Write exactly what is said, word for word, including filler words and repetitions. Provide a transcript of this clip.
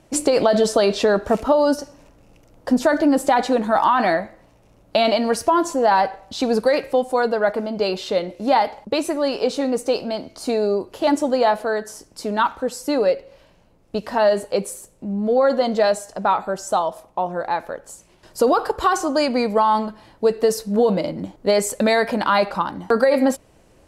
state legislature proposed constructing a statue in her honor. And in response to that, she was grateful for the recommendation, yet basically issuing a statement to cancel the efforts, to not pursue it, because it's more than just about herself, all her efforts. So what could possibly be wrong with this woman, this American icon? Her grave mistake